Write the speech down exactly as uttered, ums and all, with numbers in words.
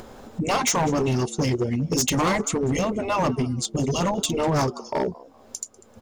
Natural vanilla flavoring is derived from real vanilla beans with little to no alcohol.